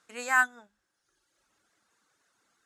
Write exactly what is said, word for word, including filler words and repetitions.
หรือยัง